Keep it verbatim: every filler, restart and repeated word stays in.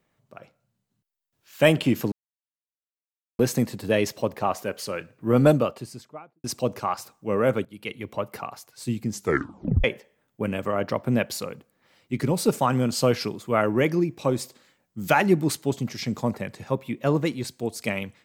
Bye. Thank you for listening to today's podcast episode. Remember to subscribe to this podcast wherever you get your podcast so you can stay up whenever I drop an episode. You can also find me on socials where I regularly post valuable sports nutrition content to help you elevate your sports game